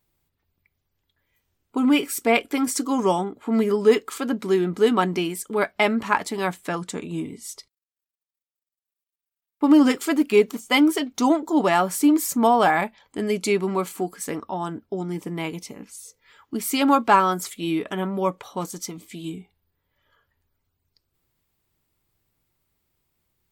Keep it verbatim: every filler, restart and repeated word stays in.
When we expect things to go wrong, when we look for the blue in Blue Mondays, we're impacting our filter used. When we look for the good, the things that don't go well seem smaller than they do when we're focusing on only the negatives. We see a more balanced view and a more positive view.